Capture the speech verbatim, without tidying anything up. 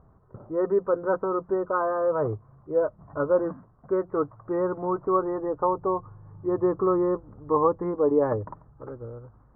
ये भी पंद्रह सौ रुपये का आया है भाई। ये अगर इसके चोट पैर मूंछ और ये देखा हो तो ये देख लो, ये बहुत ही बढ़िया है। अरे